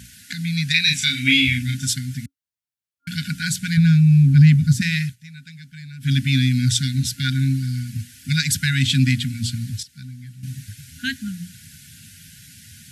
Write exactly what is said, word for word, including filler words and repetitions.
kami ni Dennis, uh, we wrote the song together. Nakakataas pa rin ng balahibo kasi tinatanggap pa rin ng Filipino yung mga songs. Parang uh, wala expiration date yung mga songs. Parang gano'n. Hot mo.